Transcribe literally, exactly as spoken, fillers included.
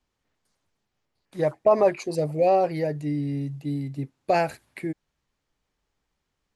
Il y a pas mal de choses à voir. Il y a des, des, des parcs